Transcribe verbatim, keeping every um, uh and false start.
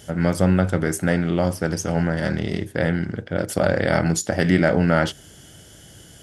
ما ظنك باثنين الله ثالثهما، يعني فاهم؟ ف- يعني مستحيل يلاقونا.